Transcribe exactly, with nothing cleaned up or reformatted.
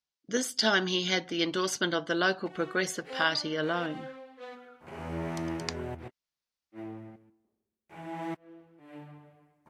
This time he had the endorsement of the local Progressive Party alone.